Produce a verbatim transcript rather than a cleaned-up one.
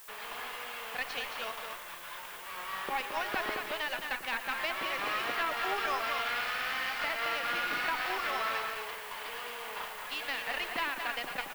trecento. Poi molta attenzione alla staccata, pettine sinistra uno, pettine sinistra uno, in ritardo a destra.